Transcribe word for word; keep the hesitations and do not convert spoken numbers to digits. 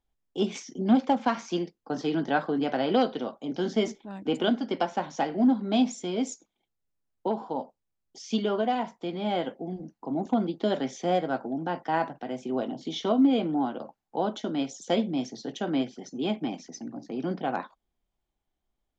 es, no es tan fácil conseguir un trabajo de un día para el otro. Entonces, Exacto. de pronto te pasas algunos meses, ojo, si lográs tener un, como un fondito de reserva, como un backup para decir, bueno, si yo me demoro ocho meses, seis meses, ocho meses, diez meses en conseguir un trabajo,